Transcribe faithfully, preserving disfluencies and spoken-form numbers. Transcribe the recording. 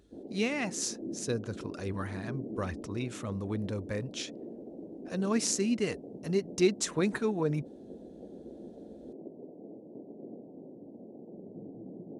"Yes," said little Abraham brightly from the window bench. "And I seed it, and it did twinkle when he